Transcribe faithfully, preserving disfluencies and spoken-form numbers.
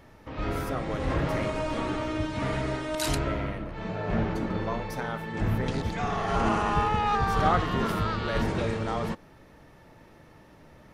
somewhat entertaining. And uh, it took a long time for me to finish. I started this Let's Play when I was